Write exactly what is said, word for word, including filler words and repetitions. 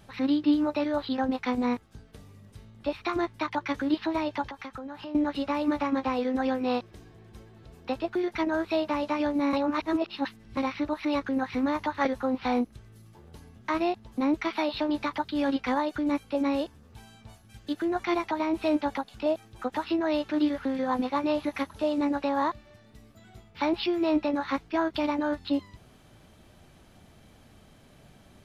スリーディー モデルお披露目かな。テスタマッタとかクリソライトとかこの辺の時代まだまだいるのよね。出てくる可能性大だよな。エオマガメショス、ラスボス役のスマートファルコンさん。あれ、なんか最初見た時より可愛くなってない？行くのからトランセンドと来て、今年のエイプリルフールはメガネーズ確定なのでは？ さん 周年での発表キャラのうち、